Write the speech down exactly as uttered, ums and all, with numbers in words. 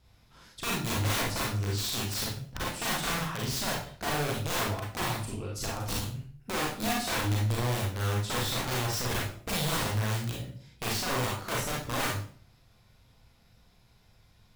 就有没有这样子的事情？他据说还是高人要啊霸主的家庭。那一九零零年呢，就是爱因斯坦毕业的那一年，也是由赫森伯恩